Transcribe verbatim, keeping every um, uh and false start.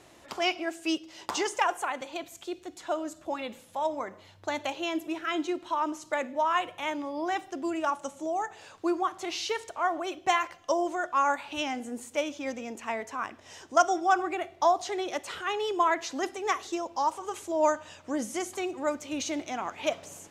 Plant your feet just outside the hips. Keep the toes pointed forward. Plant the hands behind you, palms spread wide, and lift the booty off the floor. We want to shift our weight back over our hands and stay here the entire time. Level one, we're going to alternate a tiny march, lifting that heel off of the floor, resisting rotation in our hips.